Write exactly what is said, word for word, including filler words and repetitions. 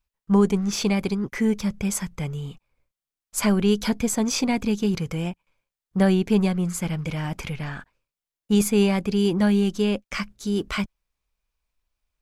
모든 신하들은 그 곁에 섰더니 사울이 곁에 선 신하들에게 이르되 너희 베냐민 사람들아 들으라. 이새의 아들이 너희에게 각기 밭